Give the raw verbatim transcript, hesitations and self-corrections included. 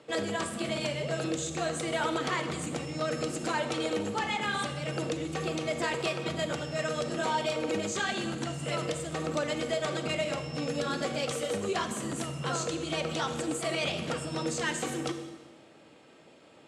Hadi rastgele yere dönmüş gözleri ama herkesi görüyor gözü kalbinin bu parera. Severek o gülü dikenine terk etmeden ona göre odur alem güneş ay yıldız. Nefresin onu koloniden ona göre yok dünyada tek söz uyaksız. Aşk gibi rap yaptım severek kazılmamış her sızım.